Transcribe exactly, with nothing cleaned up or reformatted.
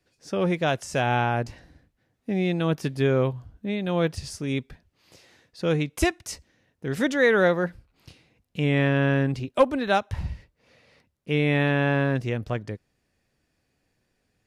So he got sad, and he didn't know what to do. He didn't know where to sleep. So he tipped the refrigerator over, and he opened it up, and he unplugged it.